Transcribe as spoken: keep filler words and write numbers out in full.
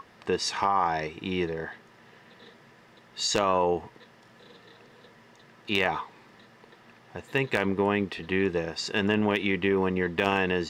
this high either. So yeah, I think I'm going to do this. And then what you do when you're done is